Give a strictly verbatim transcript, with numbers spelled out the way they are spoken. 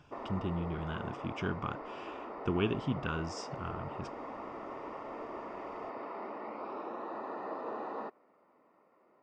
continue doing that in the future, but the way that he does uh, his